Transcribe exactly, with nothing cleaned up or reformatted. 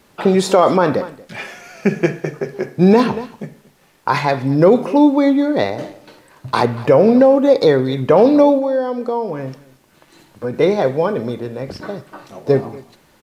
Can you start Monday? Now, I have no clue where you're at. I don't know the area, don't know where I'm going, but they had wanted me the next day. Oh, wow.